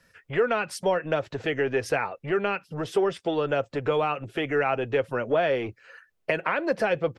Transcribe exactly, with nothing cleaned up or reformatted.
you're not smart enough to figure this out. You're not resourceful enough to go out and figure out a different way. And I'm the type of